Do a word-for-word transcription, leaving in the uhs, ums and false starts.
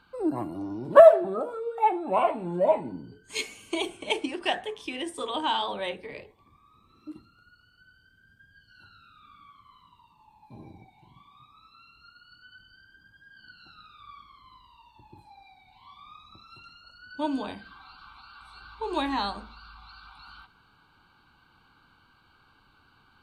You've got the cutest little howl, Riker. One more. One more howl.